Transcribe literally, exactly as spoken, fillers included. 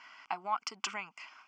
I want to drink.